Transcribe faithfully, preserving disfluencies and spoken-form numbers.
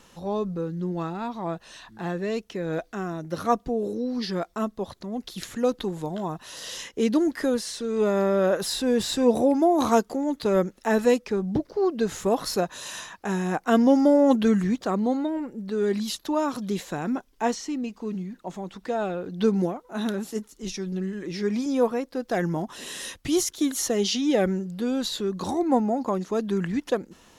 robe noire avec euh, un drapeau rouge important qui flotte au vent. Et donc euh, ce, euh, ce, ce roman raconte euh, avec beaucoup de force euh, un moment de lutte, un moment de l'histoire des femmes assez méconnu, enfin en tout cas de moi, je, je l'ignorais totalement, puisqu'il s'agit de ce grand moment, encore une fois, de lutte